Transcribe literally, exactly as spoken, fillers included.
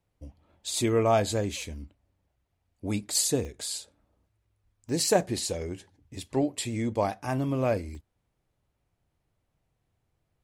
Serialization, Week six. This episode is brought to you by Animal Aid.